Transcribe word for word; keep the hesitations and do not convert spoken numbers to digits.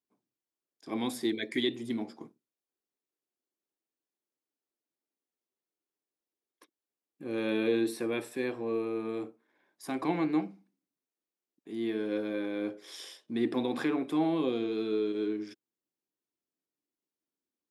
Vraiment, c'est ma cueillette du dimanche, quoi. Heu, ça va faire, heu, cinq ans maintenant et heu, mais pendant très longtemps, heu, j